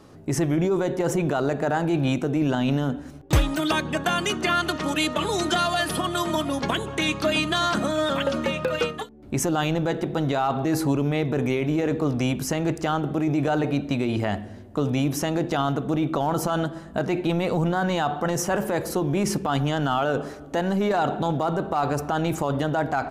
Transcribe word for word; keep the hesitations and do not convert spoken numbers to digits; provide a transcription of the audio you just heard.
इस video which असीं गल करांगे गीत दी लाइन मैनूं लगदा नहीं चांद पूरी बनूंगा वे सोनू मोनू बंटी कोई ना बंटी कोई ना। इस line which Punjab they सूरमे brigadier Kuldeep Singh Chandpuri की गल की गई है। कुलदीप सिंह चांदपुरी कौन सन अते किवें उन्हां ने अपने सिर्फ एक सौ बीस सिपाहियां नाल तीन हज़ार तो वध पाकिस्तानी फौजां दा